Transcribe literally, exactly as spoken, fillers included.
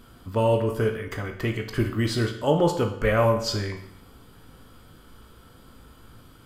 involved with it and kind of take it to a degree. So there's almost a balancing